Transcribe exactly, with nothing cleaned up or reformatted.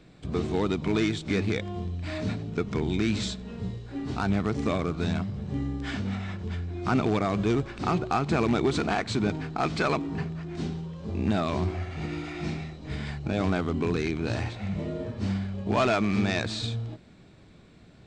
Before the police get here. The police? I never thought of them. I know what I'll do. I'll, I'll tell them it was an accident. I'll tell them... No. They'll never believe that. What a mess.